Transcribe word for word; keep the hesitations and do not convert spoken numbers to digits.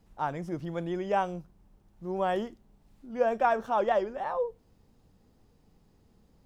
อ่านหนังสือพิมพ์วันนี้หรือยังรู้ไหมเรื่องกลายเป็นข่าวใหญ่ไปแล้ว